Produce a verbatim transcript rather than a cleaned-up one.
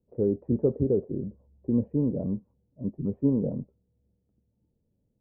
carried two torpedo tubes, two machine guns, and two machine guns.